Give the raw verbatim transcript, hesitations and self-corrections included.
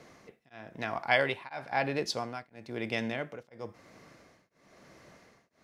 Uh, now I already have added it, so I'm not going to do it again there, but if I go